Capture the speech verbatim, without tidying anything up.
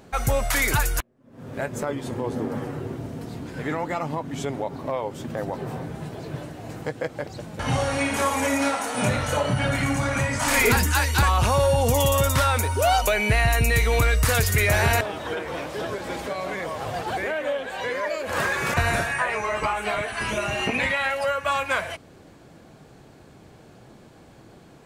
That's how you're supposed to walk. If you don't got a hump, you shouldn't walk. Oh, she can't walk. My whole hood love me, but now a nigga wanna touch me. I ain't worried about nothing. Nigga, I ain't worried about nothing.